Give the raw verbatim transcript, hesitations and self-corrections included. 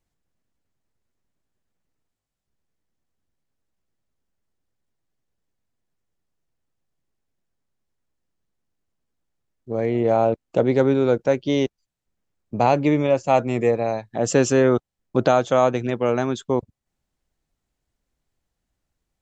वही यार, कभी कभी तो लगता है कि भाग्य भी मेरा साथ नहीं दे रहा है, ऐसे ऐसे उतार चढ़ाव देखने पड़ रहे हैं मुझको।